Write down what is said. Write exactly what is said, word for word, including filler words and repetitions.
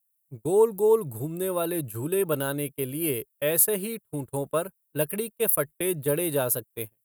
गोल गोल घूमने वाले झूले बनाने के लिए ऐसे ही ठूंठों पर लकड़ी के फट्टे जड़े जा सकते हैं।